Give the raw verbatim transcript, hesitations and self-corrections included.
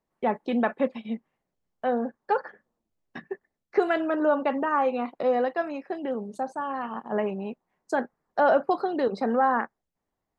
อยากกินแบบเผ็ด ๆ เออ ก็ ค คือมัน มันรวมกันได้ไง เออ แล้วก็มีเครื่องดื่มซ่า ๆ อะไรอย่างงี้ ส่วน เออ ๆ พวกเครื่องดื่มฉันว่า